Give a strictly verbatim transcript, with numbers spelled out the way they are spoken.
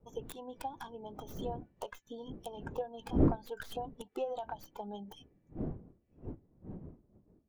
desde química, alimentación, textil, electrónica, construcción y piedra básicamente.